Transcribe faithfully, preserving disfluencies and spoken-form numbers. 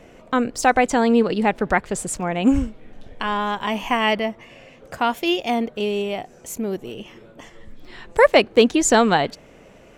Um, start by telling me what you had for breakfast this morning. Uh, I had coffee and a smoothie. Perfect. Thank you so much.